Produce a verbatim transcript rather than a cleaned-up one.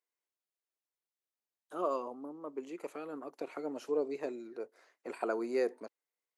آه، آه، هم هم بلجيكا فعلًا أكتر حاجة مشهورة بيها ال الحلويات.